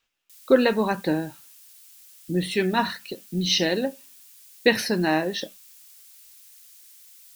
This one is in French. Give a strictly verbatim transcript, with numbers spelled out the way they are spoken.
Collaborateurs: Monsieur Marc Michel. Personnages: